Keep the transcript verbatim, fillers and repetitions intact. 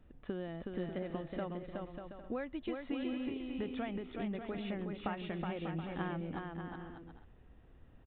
to the, to the table. So, where did you see the trends in the question fashion heading? Um, um,